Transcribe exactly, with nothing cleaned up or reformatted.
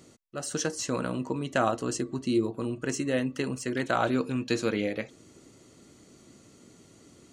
L'associazione ha un comitato esecutivo con un presidente, un segretario e un tesoriere.